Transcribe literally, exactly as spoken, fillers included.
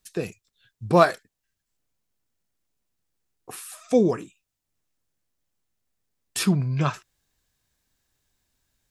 thing. But forty to nothing.